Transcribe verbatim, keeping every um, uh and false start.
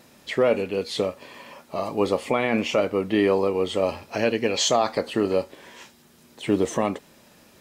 threaded. It's a uh, was a flange type of deal. It was a, I had to get a socket through the through the front.